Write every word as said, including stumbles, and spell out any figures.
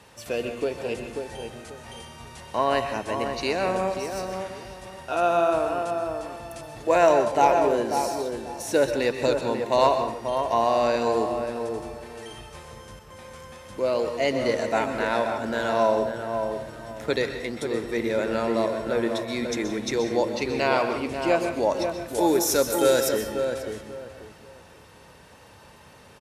It's faded quickly. I have energy out. Um, well, that was certainly a Pokemon part. I'll well end it about now, and then I'll put it into a video and I'll upload it to YouTube, which you're watching now, what you've just watched. Oh, it's subversive.